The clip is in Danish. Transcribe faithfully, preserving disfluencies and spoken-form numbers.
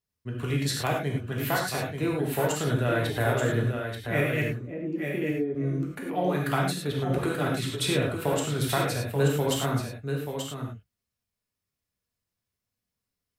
Men politisk retning, politisk retning, det er jo forskerne, der er eksperter i det, der er eksperter i det. Over en grænse, hvis man begynder at diskutere forskernes fakta med forskeren, med forskeren.